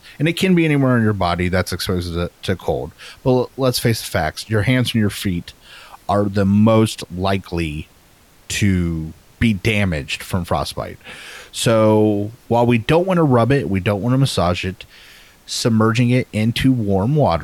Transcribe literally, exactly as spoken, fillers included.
And it can be anywhere in your body that's exposed to, to cold. But let's face the facts. Your hands and your feet are the most likely to be damaged from frostbite. So while we don't want to rub it, we don't want to massage it, submerging it into warm water